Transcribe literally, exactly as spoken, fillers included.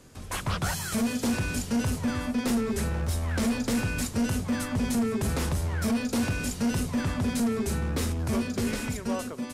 Good evening and welcome.